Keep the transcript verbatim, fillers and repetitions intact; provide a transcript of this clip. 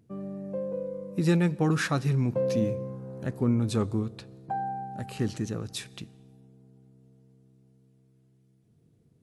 এই যেন এক বড় স্বাধীন মুক্তি, এক অন্য জগৎ, এক খেলতে যাওয়ার ছুটি।